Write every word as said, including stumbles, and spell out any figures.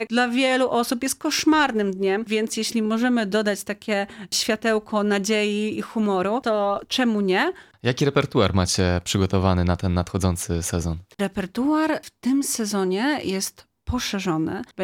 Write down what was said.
dla wielu osób jest koszmarnym dniem, więc jeśli możemy dodać takie światełko nadziei i humoru, to czemu nie? Jaki repertuar macie przygotowany na ten nadchodzący sezon? Repertuar w tym sezonie jest poszerzony.